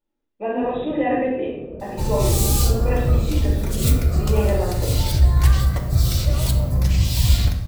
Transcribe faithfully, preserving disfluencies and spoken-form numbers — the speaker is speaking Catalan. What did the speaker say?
La narració llarga té, habitualment, un prestigi que sovint li nega l'autor.